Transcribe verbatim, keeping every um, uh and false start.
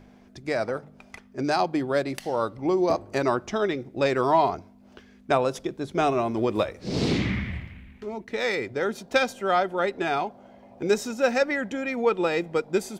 together, and that'll be ready for our glue up and our turning later on. Now let's get this mounted on the wood lathe. Okay, there's a test drive right now, and this is a heavier duty wood lathe, but this is